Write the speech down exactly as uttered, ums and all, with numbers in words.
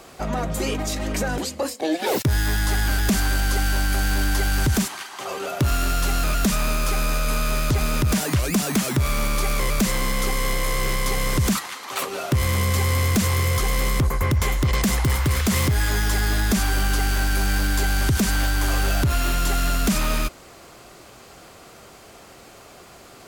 My bitch, 'cause I'm supposed to.